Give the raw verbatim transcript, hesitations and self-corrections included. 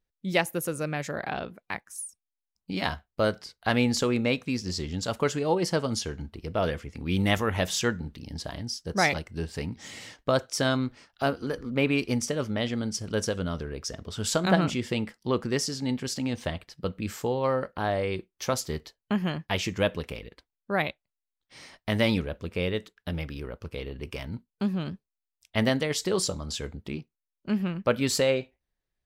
yes, this is a measure of X. Yeah, but I mean, so we make these decisions. Of course, we always have uncertainty about everything. We never have certainty in science. That's right. like the thing. But um, uh, maybe instead of measurements, let's have another example. So sometimes uh-huh. you think, look, this is an interesting effect, but before I trust it, uh-huh. I should replicate it. Right. And then you replicate it, and maybe you replicate it again. Uh-huh. And then there's still some uncertainty. Uh-huh. But you say,